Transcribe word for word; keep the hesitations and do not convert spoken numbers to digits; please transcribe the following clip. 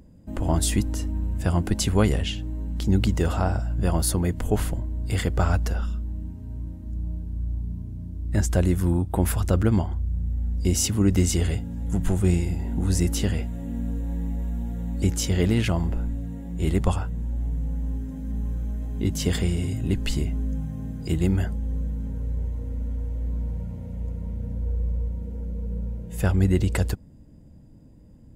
pour ensuite faire un petit voyage qui nous guidera vers un sommeil profond et réparateur. Installez-vous confortablement et si vous le désirez, vous pouvez vous étirer. Étirez les jambes et les bras. Étirez les pieds et les mains. Fermez délicatement